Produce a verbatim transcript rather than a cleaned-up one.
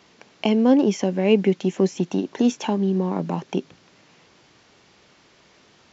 Amman is a very beautiful city please tell me more about it